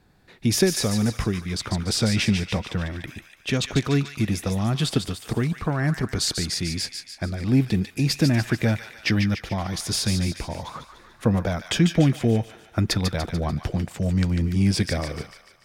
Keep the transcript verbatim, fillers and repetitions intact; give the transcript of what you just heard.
He said so in a previous conversation with Doctor Andy. Just quickly, it is the largest of the three Paranthropus species, and they lived in eastern Africa during the Pleistocene epoch, from about two point four until about one point four million years ago.